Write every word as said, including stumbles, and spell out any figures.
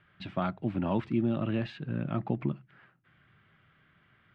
Ze vaak of een hoofd-e-mailadres uh, aan koppelen.